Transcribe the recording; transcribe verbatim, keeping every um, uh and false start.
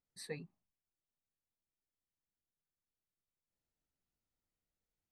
Isso aí.